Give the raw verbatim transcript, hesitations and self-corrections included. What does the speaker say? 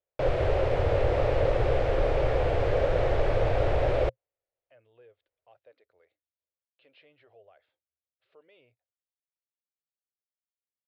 and lived authentically can change your whole life. For me,